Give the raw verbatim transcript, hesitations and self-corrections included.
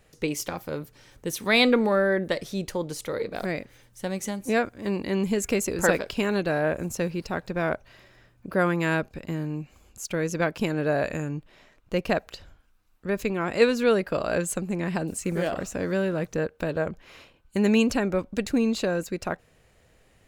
based off of this random word that he told the story about. Right. Does that make sense? Yep. And in his case, it was Perfect. like Canada. And so he talked about growing up and stories about Canada, and they kept riffing off. It was really cool. It was something I hadn't seen before. Yeah. So I really liked it. But um, in the meantime, b- between shows, we talked